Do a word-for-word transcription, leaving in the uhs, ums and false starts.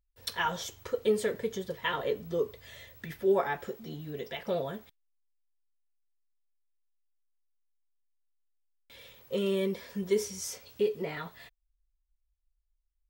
I'll put insert pictures of how it looked before I put the unit back on. And this is it now.